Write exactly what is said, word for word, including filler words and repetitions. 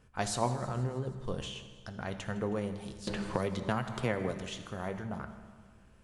I saw her under lip push, and I turned away in haste, for I did not care whether she cried or not.